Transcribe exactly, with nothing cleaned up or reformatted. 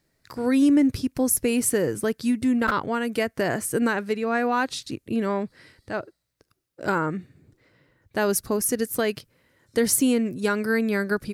scream in people's faces. Like, you do not want to get this. In that video I watched, you know, that, um, that was posted, it's like, they're seeing younger and younger pe-